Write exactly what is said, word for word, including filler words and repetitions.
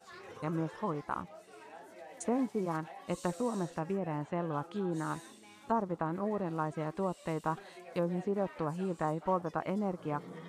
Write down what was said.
ja myös hoitaa. Sen sijaan, että Suomesta viedään sellua Kiinaan, tarvitaan uudenlaisia tuotteita, joihin sidottua hiiltä ei polteta energia-